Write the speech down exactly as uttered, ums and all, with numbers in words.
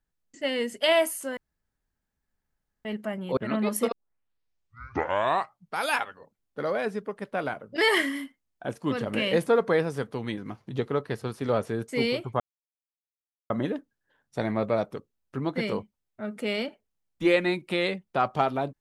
Es- Eso es el pañil, Oye, no pero que no sé. todo está, está largo. Te lo voy a decir porque está largo. ¿Por Escúchame, qué? esto lo puedes hacer tú misma. Y yo creo que eso si lo haces tú con tu Sí, fa- familia, sale más barato. Primero que todo, sí, ok. tienen que tapar la